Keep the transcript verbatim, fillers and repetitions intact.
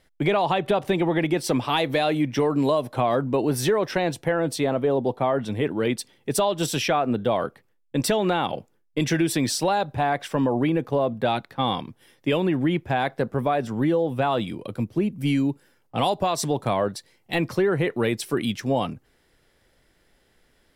We get all hyped up thinking we're going to get some high-value Jordan Love card, but with zero transparency on available cards and hit rates, it's all just a shot in the dark. Until now. Introducing Slab Packs from arena club dot com, the only repack that provides real value, a complete view on all possible cards, and clear hit rates for each one.